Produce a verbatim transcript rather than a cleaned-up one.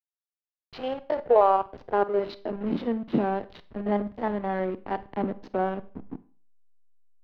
Jean Dubois established a mission church and then seminary at Emmitsburg.